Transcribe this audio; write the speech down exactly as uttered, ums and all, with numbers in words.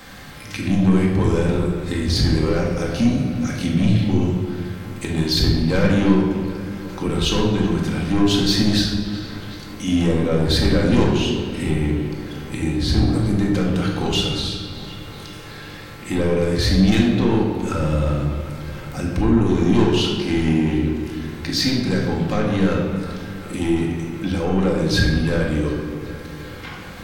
Qué lindo es poder eh, celebrar aquí, aquí mismo, en el seminario Corazón de nuestras diócesis, y agradecer a Dios eh, eh, seguramente tantas cosas. El agradecimiento a, al pueblo de Dios que, que siempre acompaña eh, la obra del seminario.